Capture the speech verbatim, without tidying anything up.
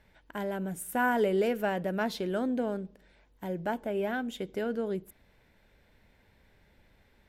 על המסע ללב האדמה של לונדון, על בת הים שתיאודור הצ...